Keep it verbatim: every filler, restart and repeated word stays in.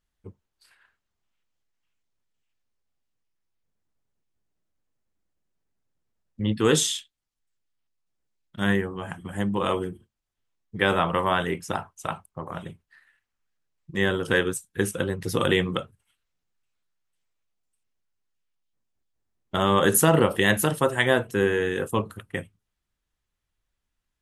ميت وش. ايوه بح- بحبه قوي. جدع، برافو عليك، صح صح، برافو عليك. يلا طيب، اس- اسأل انت سؤالين بقى. اه اتصرف يعني، اتصرف هات حاجات، اه، افكر كده.